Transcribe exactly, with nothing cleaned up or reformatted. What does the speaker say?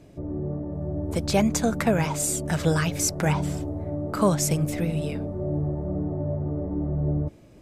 the gentle caress of life's breath coursing through you.